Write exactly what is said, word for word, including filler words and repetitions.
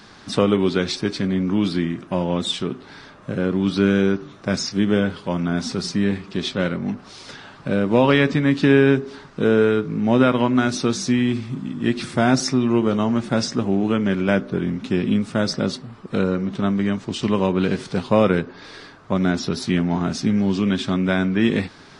سال گذشته چنین روزی آغاز شد، روز تصویب قانون اساسی کشورمون. واقعیت اینه که ما در قانون اساسی یک فصل رو به نام فصل حقوق ملت داریم که این فصل از میتونم بگم فصول قابل افتخار قانون اساسی ما هست. این موضوع نشان دهنده